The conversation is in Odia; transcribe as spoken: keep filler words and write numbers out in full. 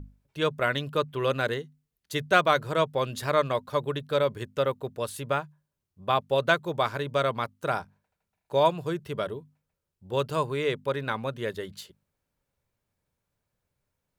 ବନ୍ୟପ୍ରାଣୀଙ୍କ ତୁଳନାରେ ଚିତାବାଘର ପଞ୍ଝାର ନଖଗୁଡ଼ିକର ଭିତରକୁ ପଶିବା ବା ପଦାକୁ ବାହାରିବାର ମାତ୍ରା କମ୍ ହୋଇଥିବାରୁ ବୋଧହୁଏ ଏପରି ନାମ ଦିଆଯାଇଛି ।